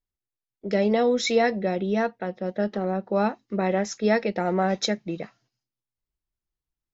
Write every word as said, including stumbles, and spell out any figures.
Gai nagusiak garia, patata, tabakoa, barazkiak eta mahatsak dira.